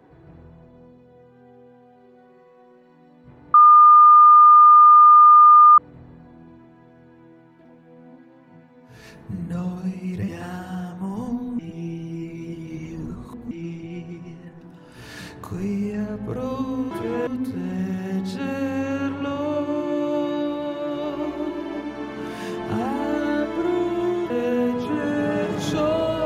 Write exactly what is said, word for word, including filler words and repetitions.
Noi siamo qui, qui a proteggerlo, a proteggerci.